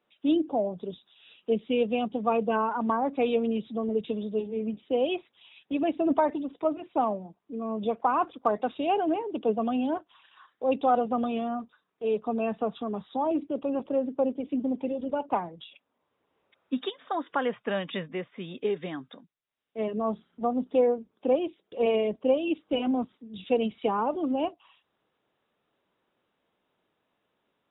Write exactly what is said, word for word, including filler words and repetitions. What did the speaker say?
encontros. Esse evento vai dar a marca aí ao início do ano letivo de dois mil e vinte e seis e vai ser no Parque de Exposição, no dia quatro, quarta-feira, né, depois da manhã, oito horas da manhã eh, começam as formações, depois às treze e quarenta e cinco no período da tarde. E quem são os palestrantes desse evento? É, nós vamos ter três, é, três temas diferenciados, né?